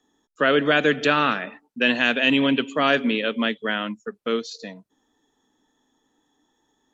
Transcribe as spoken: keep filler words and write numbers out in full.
For I would rather die than have anyone deprive me of my ground for boasting.